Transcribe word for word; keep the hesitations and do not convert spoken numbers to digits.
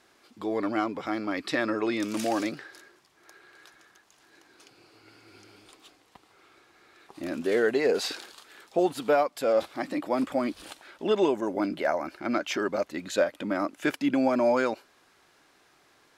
going around behind my tent early in the morning. And there it is. Holds about, uh, I think, one point, a little over one gallon. I'm not sure about the exact amount. fifty to one oil.